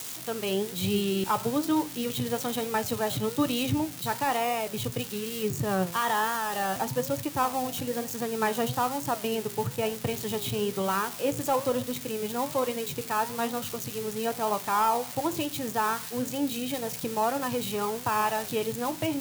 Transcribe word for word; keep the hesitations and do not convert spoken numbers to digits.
também de abuso e utilização de animais silvestres no turismo. Jacaré, bicho preguiça, arara. As pessoas que estavam utilizando esses animais já estavam sabendo porque a imprensa já tinha ido lá. Esses autores dos crimes não foram identificados, mas nós conseguimos ir até o local, conscientizar os indígenas que moram na região para que eles não permitam